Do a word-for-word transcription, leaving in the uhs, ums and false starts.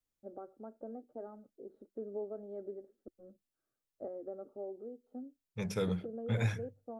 Hani bakmak demek her an e, sürpriz boldan yiyebilirsin e, demek olduğu için E tabii. bitirmeyi bekleyip sonra